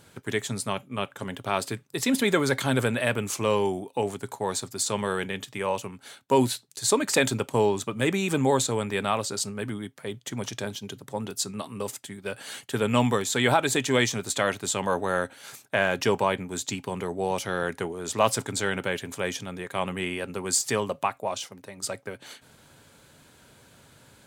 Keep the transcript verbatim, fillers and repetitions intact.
the predictions not, not coming to pass. It, it seems to me there was a kind of an ebb and flow over the course of the summer and into the autumn, both to some extent in the polls, but maybe even more so in the analysis. And maybe we paid too much attention to the pundits and not enough to the to the numbers. So you had a situation at the start of the summer where uh, Joe Biden was deep underwater. There was lots of concern about inflation and the economy, and there was still the backwash from things like the